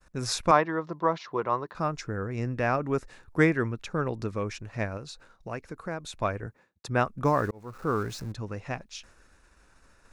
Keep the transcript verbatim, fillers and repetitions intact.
The spider of the brushwood, on the contrary, endowed with greater maternal devotion, has, like the crab spider, to mount guard over hers until they hatch.